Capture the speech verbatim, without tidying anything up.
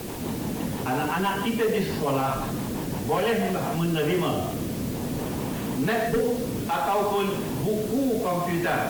Anak-anak kita di sekolah boleh menerima netbook ataupun buku komputer